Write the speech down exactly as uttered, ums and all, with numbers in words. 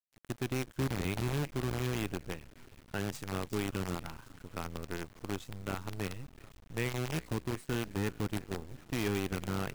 그들이 그 맹인을 부르며 이르되 안심하고 일어나라 그가 너를 부르신다 하매 맹인이 겉옷을 내버리고 뛰어 일어나